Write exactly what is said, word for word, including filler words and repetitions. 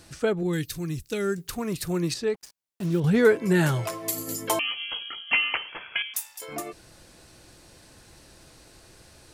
February twenty-third, twenty twenty-six, and you'll hear it now.